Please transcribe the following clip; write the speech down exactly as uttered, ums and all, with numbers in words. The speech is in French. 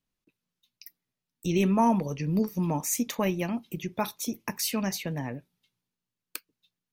Il est membre du Mouvement citoyen et du Parti Action nationale.